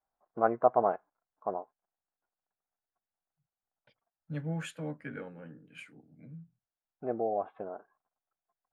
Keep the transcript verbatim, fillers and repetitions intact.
成り立たないかな。寝坊したわけではないんでしょう。寝坊はしてない。